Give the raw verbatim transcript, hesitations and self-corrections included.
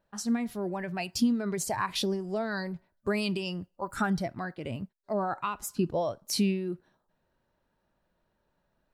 mastermind for one of my team members to actually learn branding or content marketing, or our ops people to